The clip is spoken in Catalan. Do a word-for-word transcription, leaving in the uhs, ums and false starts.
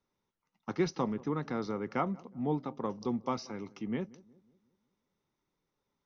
Aquest home té una casa de camp molt a prop d'on passa el Quimet?